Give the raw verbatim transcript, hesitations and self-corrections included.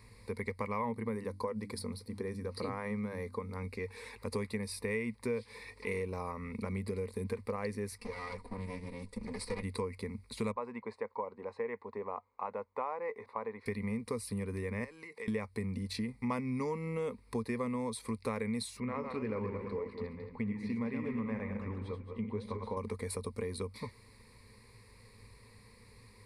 perché parlavamo prima degli accordi che sono stati presi da Prime, sì, e con anche la Tolkien Estate e la, la Middle Earth Enterprises, che ha alcuni dei diritti delle storie di Tolkien. Sulla base di questi accordi la serie poteva adattare e fare riferimento al Signore degli Anelli e le appendici, ma non potevano sfruttare nessun altro dei lavori di Tolkien, quindi il Silmarillion non era incluso in questo accordo che è stato preso.